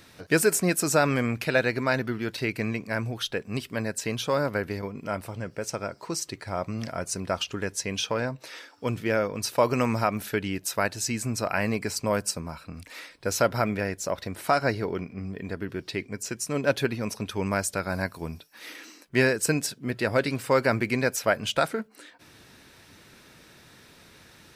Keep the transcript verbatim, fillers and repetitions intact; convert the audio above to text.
Wir sitzen hier zusammen im Keller der Gemeindebibliothek in Linkenheim-Hochstetten, nicht mehr in der Zehnscheuer, weil wir hier unten einfach eine bessere Akustik haben als im Dachstuhl der Zehnscheuer. Und wir uns vorgenommen haben, für die zweite Season so einiges neu zu machen. Deshalb haben wir jetzt auch den Pfarrer hier unten in der Bibliothek mitsitzen und natürlich unseren Tonmeister Rainer Grund. Wir sind mit der heutigen Folge am Beginn der zweiten Staffel.